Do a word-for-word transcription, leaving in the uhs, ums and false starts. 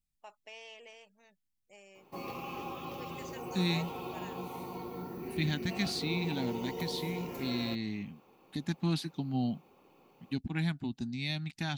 papeles, mm, eh, ¿pudiste hacer todo Eh, para... Fíjate que sí, la verdad que sí. Eh, ¿qué te puedo decir? Como yo, por ejemplo, tenía en mi casa